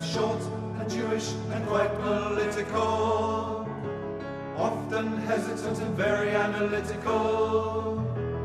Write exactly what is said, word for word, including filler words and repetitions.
Short and Jewish and quite political, often hesitant and very analytical.